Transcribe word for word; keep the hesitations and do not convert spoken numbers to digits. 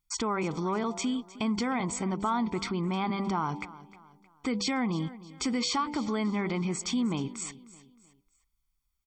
Story of loyalty, endurance and the bond between man and dog. The journey, to the shock of Lindnerd and his teammates.